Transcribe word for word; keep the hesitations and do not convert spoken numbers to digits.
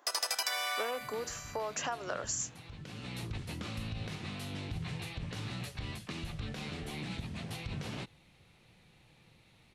very good for travelers.